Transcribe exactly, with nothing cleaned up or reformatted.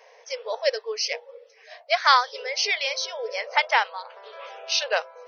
进博会的故事。你好，你们是连续五年参展吗？是的。